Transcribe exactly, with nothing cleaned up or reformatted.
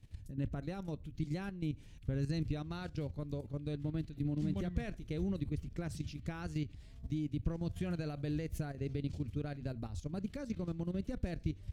ne parliamo tutti gli anni, per esempio a maggio quando, quando è il momento di Monumenti Monument- Aperti, che è uno di questi classici casi di, di promozione della bellezza e dei beni culturali dal basso. Ma di casi come Monumenti Aperti